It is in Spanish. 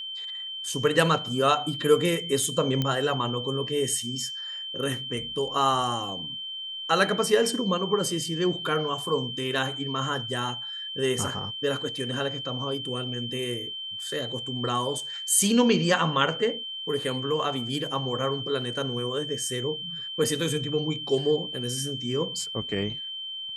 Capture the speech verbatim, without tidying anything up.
súper llamativa y creo que eso también va de la mano con lo que decís respecto a, a la capacidad del ser humano, por así decir, de buscar nuevas fronteras, ir más allá de esas, Ajá. de las cuestiones a las que estamos habitualmente, no sé, acostumbrados. Sí, no me iría a Marte, por ejemplo, a vivir, a morar un planeta nuevo desde cero, pues siento que soy un tipo muy cómodo en ese sentido. Ok.